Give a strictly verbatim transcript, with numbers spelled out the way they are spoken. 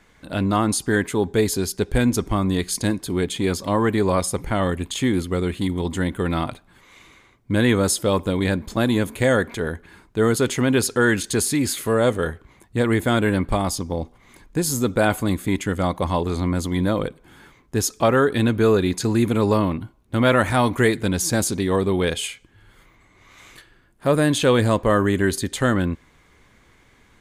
A non-spiritual basis depends upon the extent to which he has already lost the power to choose whether he will drink or not. Many of us felt that we had plenty of character. There was a tremendous urge to cease forever, yet we found it impossible. This is the baffling feature of alcoholism as we know it. This utter inability to leave it alone, no matter how great the necessity or the wish. How then shall we help our readers determine